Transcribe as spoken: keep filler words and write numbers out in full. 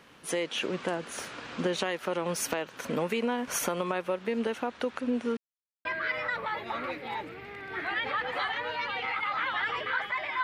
Zeci, uitați, deja e fără un sfert. Nu vine? Să nu mai vorbim de faptul când...